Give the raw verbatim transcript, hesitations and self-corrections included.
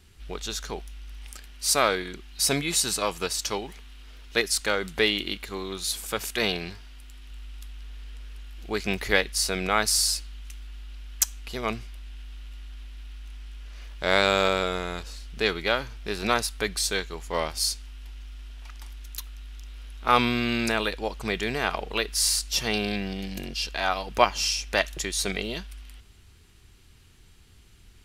which is cool. So some uses of this tool. Let's go b equals fifteen. We can create some nice, come on, uh, there we go, there's a nice big circle for us. Um, now let, what can we do now? Let's change our brush back to some air.